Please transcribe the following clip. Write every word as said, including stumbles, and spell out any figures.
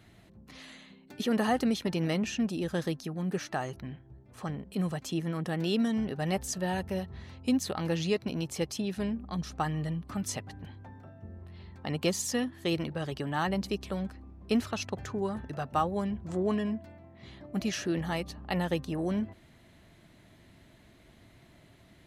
Ich unterhalte mich mit den Menschen, die ihre Region gestalten. Von innovativen Unternehmen über Netzwerke hin zu engagierten Initiativen und spannenden Konzepten. Meine Gäste reden über Regionalentwicklung, Infrastruktur, über Bauen, Wohnen und die Schönheit einer Region,